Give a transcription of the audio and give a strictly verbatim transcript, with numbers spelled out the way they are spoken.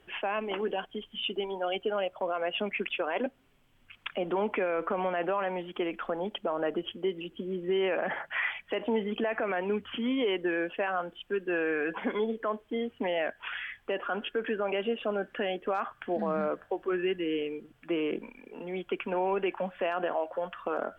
femmes et ou d'artistes issus des minorités dans les programmations culturelles. Et donc, euh, comme on adore la musique électronique, bah, on a décidé d'utiliser euh, cette musique-là comme un outil et de faire un petit peu de, de militantisme et euh, d'être un petit peu plus engagé sur notre territoire pour mmh. euh, proposer des, des nuits techno, des concerts, des rencontres euh,